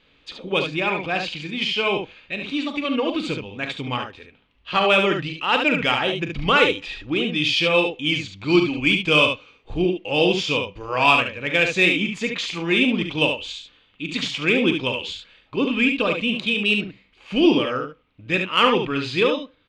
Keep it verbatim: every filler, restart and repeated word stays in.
who was the Arnold Classic T V show, and he's not even noticeable next to Martin. However, the other guy that might win this show is Good Vito, who also brought it. And I gotta say, it's extremely close. It's extremely close. Good Vito, I think, came in fuller than Arnold Brazil,